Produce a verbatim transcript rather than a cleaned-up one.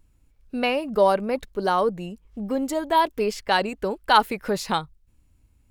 ਮੈਂ ਗੋਰਮੇਟ ਪੁਲਾਓ ਦੀ ਗੁੰਝਲਦਾਰ ਪੇਸ਼ਕਾਰੀ ਤੋਂ ਕਾਫ਼ੀ ਖੁਸ਼ ਹਾਂ।